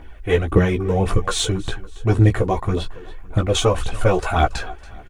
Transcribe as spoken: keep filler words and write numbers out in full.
in a grey Norfolk suit with knickerbockers and a soft felt hat.